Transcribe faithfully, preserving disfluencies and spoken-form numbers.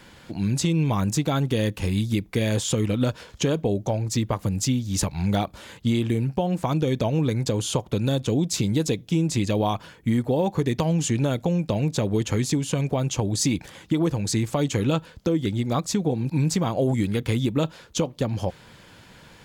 五千萬之間嘅企業嘅稅率呢，進一步降至百分之二十五噶。而聯邦反對黨領袖索頓呢，早前一直堅持就話，如果佢哋當選呢，工黨就會取消相關措施，亦會同時廢除啦對營業額超過五千萬澳元嘅企業啦作任何